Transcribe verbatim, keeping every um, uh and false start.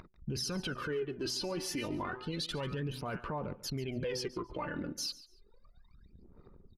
The center created the soy seal mark used to identify products meeting basic requirements.